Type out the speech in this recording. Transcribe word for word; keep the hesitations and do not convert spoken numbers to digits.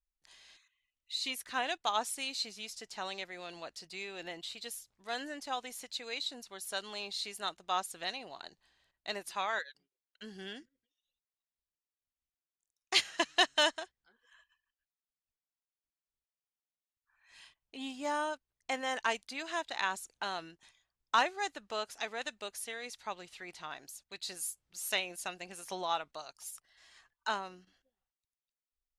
She's kind of bossy. She's used to telling everyone what to do, and then she just runs into all these situations where suddenly she's not the boss of anyone, and it's hard. Hmm. Yeah, and then I do have to ask, um, I've read the books, I read the book series probably three times, which is saying something because it's a lot of books. Um,